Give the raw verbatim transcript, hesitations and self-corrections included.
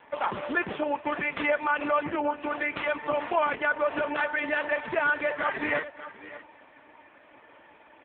Me true to the game and not new to the game. Some boy, you go to every year, they can't get a place.